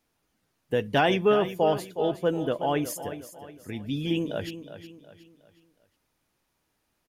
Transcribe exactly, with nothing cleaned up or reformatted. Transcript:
The diver forced open the oyster, revealing a